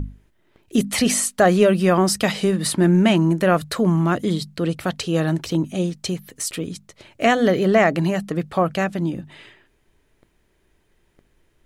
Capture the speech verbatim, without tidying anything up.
I trista georgianska hus med mängder av tomma ytor i kvarteren kring eighteenth Street eller i lägenheter vid Park Avenue.